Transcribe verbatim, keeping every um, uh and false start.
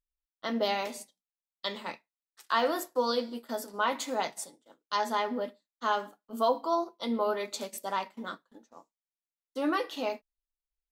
embarrassed, and hurt. I was bullied because of my Tourette syndrome, as I would have vocal and motor tics that I could not control. Through my character,